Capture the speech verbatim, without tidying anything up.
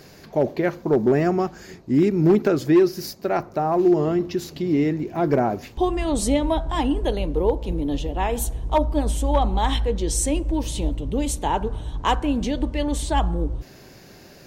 qualquer problema e muitas vezes tratá-lo antes que ele agrave. Romeu Zema ainda lembrou que Minas Gerais alcançou a marca de cem por cento do estado atendido pelo SAMU.